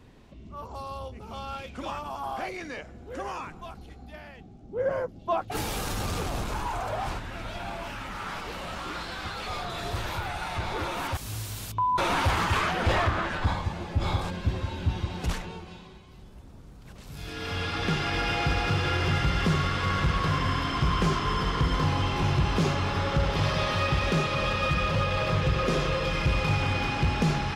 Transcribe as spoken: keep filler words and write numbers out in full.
Oh my Come God. on, hang in there. We're Come on. fucking dead. We're fucking